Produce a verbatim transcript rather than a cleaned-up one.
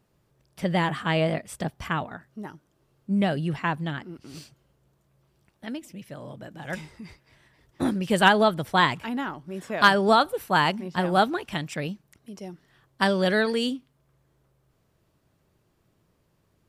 to that highest of power? No. No, you have not. Mm-mm. That makes me feel a little bit better. Because I love the flag. I know. Me too. I love the flag. Me too. I love my country. Me too. I literally